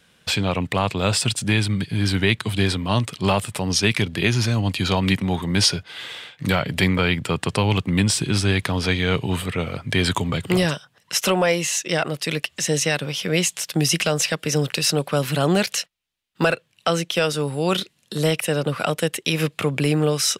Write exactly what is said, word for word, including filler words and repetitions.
Als je naar een plaat luistert deze, deze week of deze maand, laat het dan zeker deze zijn, want je zou hem niet mogen missen. Ja, ik denk dat ik, dat, dat, dat wel het minste is dat je kan zeggen over uh, deze comebackplaat. Ja. Stromae is ja, natuurlijk zes jaar weg geweest. Het muzieklandschap is ondertussen ook wel veranderd. Maar als ik jou zo hoor, lijkt hij dat nog altijd even probleemloos